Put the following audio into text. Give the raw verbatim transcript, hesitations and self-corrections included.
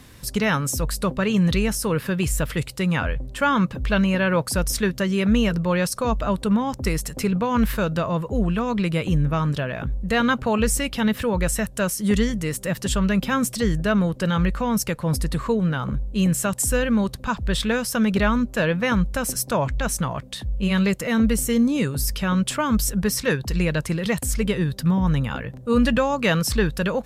gräns och stoppar inresor för vissa flyktingar. Trump planerar också att sluta ge medborgarskap automatiskt till barn födda av olagliga invandrare. Denna policy kan ifrågasättas juridiskt eftersom den kan strida mot den amerikanska konstitutionen. Insatser mot papperslösa migranter väntas starta snart. Enligt N B C News kan Trumps beslut leda till rättsliga utmaningar. Under dagen slutade också